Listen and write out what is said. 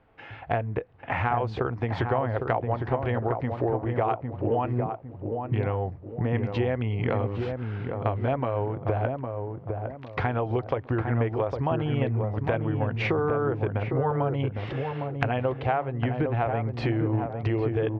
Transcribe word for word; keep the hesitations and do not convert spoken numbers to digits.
and how and certain things are going. I've got one company I'm working for. We got one, you know, mammy-jammy of a memo that kind of looked like we were going to make less money, and then we weren't sure if it meant more money. And I know, Kevin, you've been having to deal with it